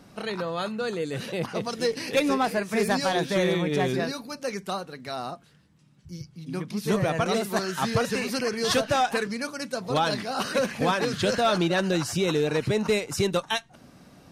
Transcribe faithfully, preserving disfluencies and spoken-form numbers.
renovando el L. Aparte, tengo se, más sorpresas dio, para ustedes, sí, muchachos. Se dio cuenta que estaba trancada. Y, y no quiso. No, pero aparte, decir, aparte se puso nerviosa. Yo estaba, terminó con esta puerta Juan, acá. Juan, yo estaba mirando el cielo y de repente siento. Ah,